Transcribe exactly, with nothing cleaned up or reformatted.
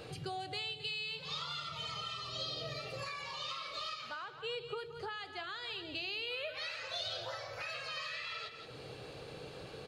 को देंगे, बाकी खुद खा जाएंगे।